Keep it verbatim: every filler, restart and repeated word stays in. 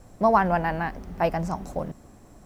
เมื่อวันวันนั้นอะไปกันสองคน